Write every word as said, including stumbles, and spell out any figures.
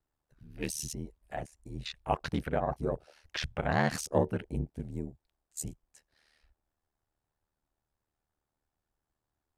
Wissen Sie, es ist Aktivradio, Gesprächs- oder Interviewzeit.